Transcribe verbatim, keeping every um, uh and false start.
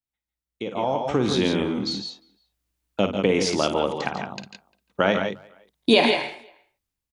it all presumes a base level of talent, right? Yeah.